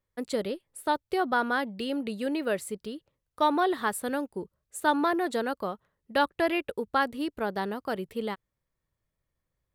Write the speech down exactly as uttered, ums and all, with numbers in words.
ଞ୍ଚରେ Sathyabama deemed university Kamal ହାସନଙ୍କୁ ସମ୍ମାନଜନକ doctorate ଉପାଧି ପ୍ରଦାନ କରିଥିଲା ।